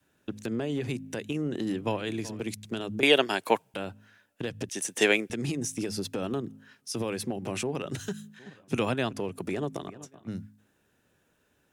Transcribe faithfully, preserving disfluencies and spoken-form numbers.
hjälpte mig att hitta in i vad är liksom rytmen att be de här korta repetitiva, inte minst Jesusbönen, så var det i småbarnsåren. För då hade jag inte orkat be något annat. Mm.